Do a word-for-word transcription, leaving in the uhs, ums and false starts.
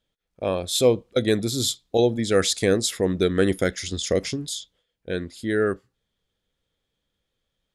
Uh, so again, this is all of these are scans from the manufacturer's instructions, and here